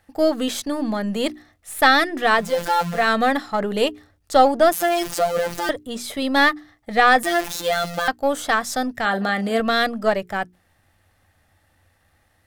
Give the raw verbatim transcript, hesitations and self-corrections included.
को विष्णु मन्दिर सान राज्यका ब्राह्मणहरूले चौध सय चौरत्तर इस्वीमा राजा खिआम्बाको शासनकालमा निर्माण गरेका